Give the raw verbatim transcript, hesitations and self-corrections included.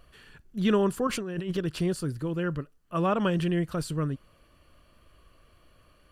You know, unfortunately, I didn't get a chance to go there, but a lot of my engineering classes were on the